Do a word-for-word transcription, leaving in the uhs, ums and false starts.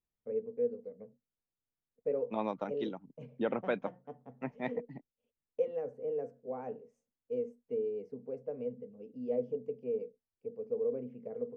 Oye, ¿por qué le toca, no? Pero No, no, tranquilo. en, Yo respeto. en las, en las cuales, este, supuestamente, ¿no? Y hay gente que, que pues logró verificarlo